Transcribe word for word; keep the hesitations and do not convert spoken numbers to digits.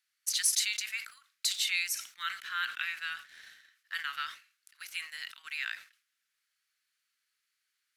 It's just too difficult to choose one part over another within the audio.